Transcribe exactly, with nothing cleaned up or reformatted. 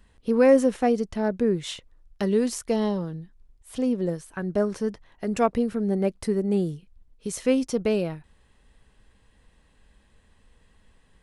He wears a faded tarbouche, a loose gown, sleeveless, unbelted, and dropping from the neck to the knee. His feet are bare.